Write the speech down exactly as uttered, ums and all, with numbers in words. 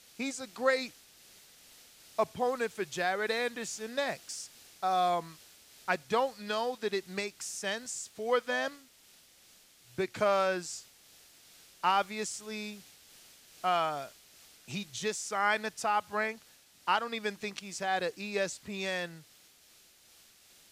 he's a great opponent for Jared Anderson next. Um, I don't know that it makes sense for them because obviously uh, he just signed a Top Rank. I don't even think he's had an E S P N